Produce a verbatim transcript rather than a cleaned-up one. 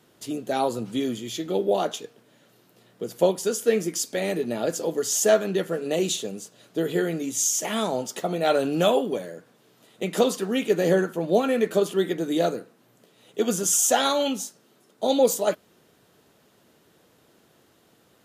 fifteen thousand views. You should go watch it. But folks, this thing's expanded now. It's over seven different nations. They're hearing these sounds coming out of nowhere. In Costa Rica, they heard it from one end of Costa Rica to the other. It was the sounds almost like